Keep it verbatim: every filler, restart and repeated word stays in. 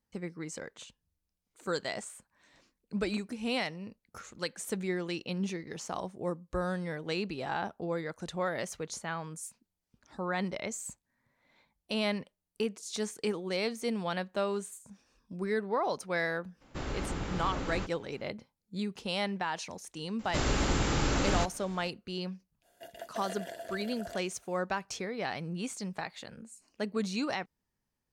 scientific research for this, but you can like severely injure yourself or burn your labia or your clitoris, which sounds horrendous. And it's just, it lives in one of those weird worlds where it's not regulated. You can vaginal steam, but it also might be cause a breeding place for bacteria and yeast infections. Like, would you ever